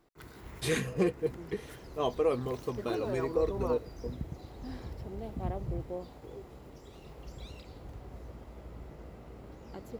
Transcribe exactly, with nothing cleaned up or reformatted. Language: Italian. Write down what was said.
No, però è molto bello, mi ricordo. 좋네, 바람 불고. 아침